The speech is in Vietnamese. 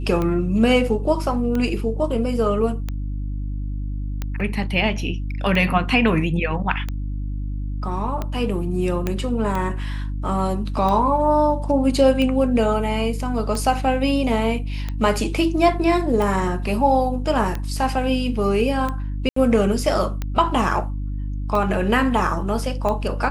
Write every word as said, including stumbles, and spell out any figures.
Kiểu mê Phú Quốc xong lụy Phú Quốc đến bây giờ luôn. Ôi, thật thế hả chị? Ở đấy có thay đổi gì nhiều không ạ? Có thay đổi nhiều, nói chung là ờ, có khu vui chơi VinWonder này, xong rồi có Safari này. Mà chị thích nhất nhá là cái hôm, tức là Safari với uh, VinWonder nó sẽ ở Bắc đảo, còn ở Nam đảo nó sẽ có kiểu các